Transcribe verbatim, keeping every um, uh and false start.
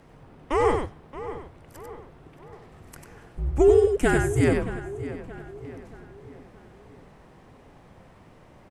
Bon quinzième.